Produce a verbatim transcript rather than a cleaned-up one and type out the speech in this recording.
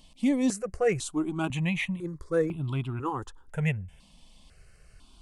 Here is the place where imagination in play and later in art come in.